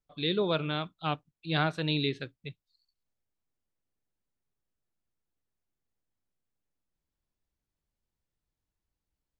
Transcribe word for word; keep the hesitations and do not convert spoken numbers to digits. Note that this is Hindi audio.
ले लो, वरना आप यहाँ से नहीं ले सकते।